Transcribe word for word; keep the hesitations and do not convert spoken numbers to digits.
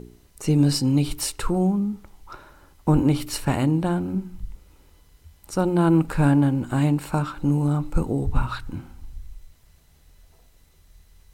Sie müssen nichts tun und nichts verändern, sondern können einfach nur beobachten.